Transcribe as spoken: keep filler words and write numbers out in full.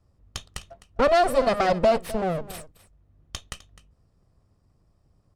Wednesday na my birth month.